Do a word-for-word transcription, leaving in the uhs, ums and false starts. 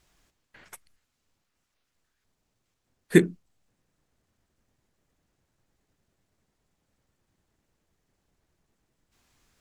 คือ